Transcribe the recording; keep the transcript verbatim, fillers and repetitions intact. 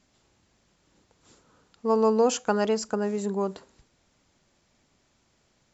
лололошка нарезка на весь год